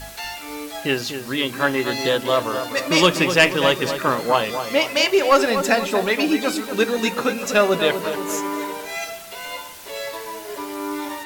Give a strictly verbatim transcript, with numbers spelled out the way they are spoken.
his reincarnated dead lover, who looks exactly like his current wife. Maybe it wasn't intentional. Maybe he just literally couldn't tell the difference.